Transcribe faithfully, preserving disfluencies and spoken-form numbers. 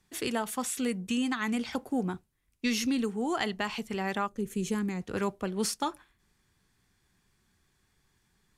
إلى فصل الدين عن الحكومة. يجمله الباحث العراقي في جامعة أوروبا الوسطى